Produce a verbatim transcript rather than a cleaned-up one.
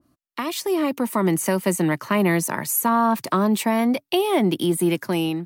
Ashley high-performance sofas and recliners are soft, on-trend, and easy to clean.